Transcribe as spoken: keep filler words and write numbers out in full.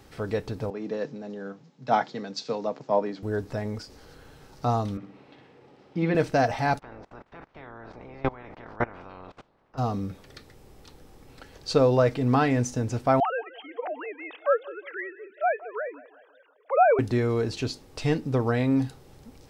forget to delete it, and then your document's filled up with all these weird things. Um, even if that happens, the diff keywords is an easy way to get rid of those. Um, so like in my instance, if I wanted to keep only these parts of the trees inside the ring, what I would do is just tint the ring